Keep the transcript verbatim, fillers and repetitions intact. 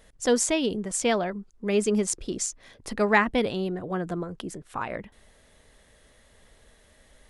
So saying, the sailor, raising his piece, took a rapid aim at one of the monkeys and fired.